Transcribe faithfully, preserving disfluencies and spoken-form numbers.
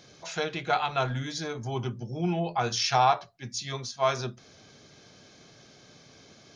sorgfältiger Analyse wurde Bruno als Schad beziehungsweise